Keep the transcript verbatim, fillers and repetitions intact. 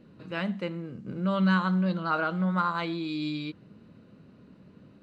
Ovviamente non hanno e non avranno mai